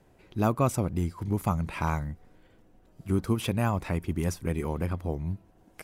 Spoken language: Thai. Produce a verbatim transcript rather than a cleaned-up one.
แล้วก็สวัสดีคุณผู้ฟังทาง YouTube Channel ไทย พี บี เอส Radio ด้วยครับผม